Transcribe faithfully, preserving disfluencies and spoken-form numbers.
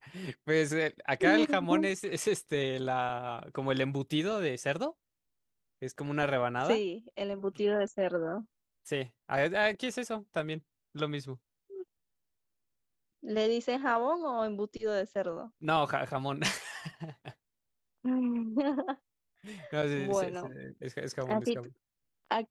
Pues eh, acá el jamón es, es este, la, como el embutido de cerdo, es como una rebanada. Sí, el embutido de cerdo. Sí, a- aquí es eso también, lo mismo. ¿Le dicen jamón o embutido de cerdo? No, ja- jamón. No, sí, sí, sí, Bueno, es, es jamón, es así jamón.